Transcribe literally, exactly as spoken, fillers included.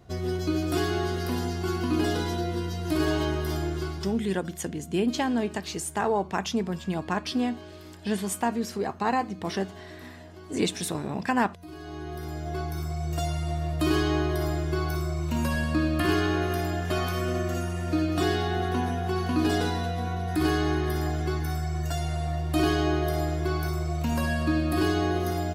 W dżungli robić sobie zdjęcia, no i tak się stało, opacznie bądź nieopacznie, że zostawił swój aparat i poszedł zjeść przysłowiową kanapę.